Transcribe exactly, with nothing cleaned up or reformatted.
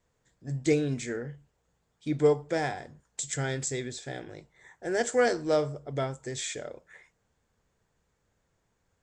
the danger, he broke bad to try and save his family. And that's what I love about this show.